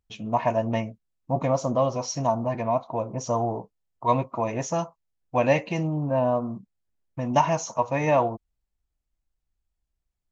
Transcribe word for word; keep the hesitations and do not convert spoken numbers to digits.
مش من الناحية العلمية. ممكن مثلا دولة زي الصين عندها جامعات كويسة وبرامج كويسة، ولكن آم، من الناحية الثقافية